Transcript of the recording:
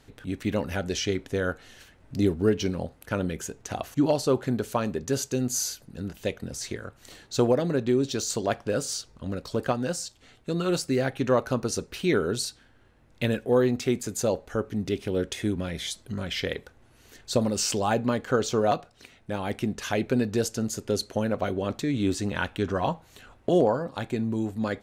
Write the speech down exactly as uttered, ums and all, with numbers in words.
If you don't have the shape there, the original kind of makes it tough. You also can define the distance and the thickness here. So what I'm going to do is just select this. I'm going to click on this. You'll notice the AccuDraw compass appears and it orientates itself perpendicular to my, my shape. So I'm going to slide my cursor up. Now I can type in a distance at this point if I want to using AccuDraw, or I can move my